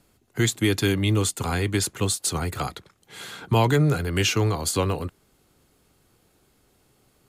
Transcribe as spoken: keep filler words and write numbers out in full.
Höchstwerte minus drei bis plus zwei Grad. Morgen eine Mischung aus Sonne und